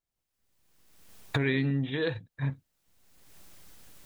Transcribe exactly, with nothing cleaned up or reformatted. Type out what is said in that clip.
Cringe.